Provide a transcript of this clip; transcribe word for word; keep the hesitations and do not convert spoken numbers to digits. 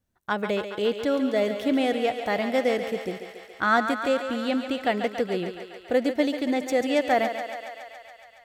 അവിടെ ഏറ്റവും ദൈർഘ്യമേറിയ തരംഗദൈർഘ്യത്തിൽ ആദ്യത്തെ പി എം ടി കണ്ടെത്തുകയും പ്രതിഫലിക്കുന്ന ചെറിയ തര